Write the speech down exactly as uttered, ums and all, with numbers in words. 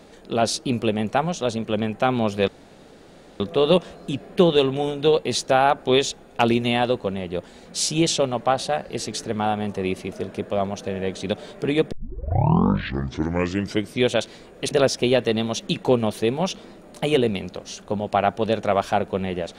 las implementamos, las implementamos del todo y todo el mundo está pues alineado con ello. Si eso no pasa, es extremadamente difícil que podamos tener éxito. Pero yo enfermedades infecciosas es de las que ya tenemos y conocemos, hay elementos como para poder trabajar con ellas.